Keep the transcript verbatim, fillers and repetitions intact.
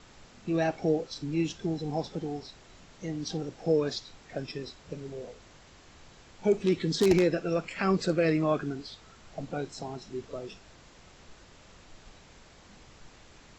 new airports, new schools and hospitals in some of the poorest countries in the world. Hopefully you can see here that there are countervailing arguments on both sides of the equation.